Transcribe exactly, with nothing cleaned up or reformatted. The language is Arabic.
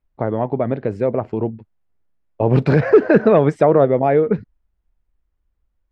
هيبقى معاه كوبا امريكا ازاي وبيلعب في اوروبا؟ هو برتغال. هو ميسي عمره ما هيبقى معاه يورو.